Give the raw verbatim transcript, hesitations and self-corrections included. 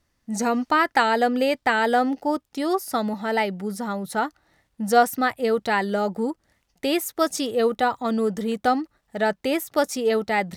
झम्पा तालमले तालमको त्यो समूहलाई बुझाउँछ जसमा एउटा लघु, त्यसपछि एउटा अनुधृतम र त्यसपछि एउटा धृतम हुन्छन्।